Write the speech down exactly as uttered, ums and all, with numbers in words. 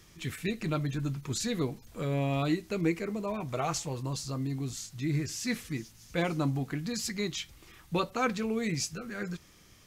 Fique na medida do possível. Uh, e também quero mandar um abraço aos nossos amigos de Recife, Pernambuco. Ele diz o seguinte: boa tarde, Luiz. Aliás,